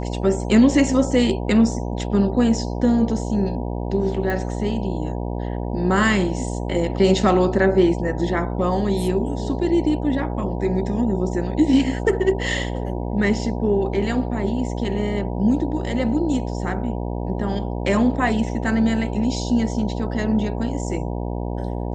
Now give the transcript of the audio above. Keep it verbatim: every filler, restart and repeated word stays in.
Tipo assim, eu não sei se você. Eu não sei, tipo, eu não conheço tanto assim dos lugares que você iria. Mas, é, porque a gente falou outra vez, né, do Japão, e eu Sim. super iria pro Japão. Tenho muita vontade, você não iria. Mas, tipo, ele é um país que ele é muito, bo- ele é bonito, sabe? Então, é um país que tá na minha li- listinha, assim, de que eu quero um dia conhecer.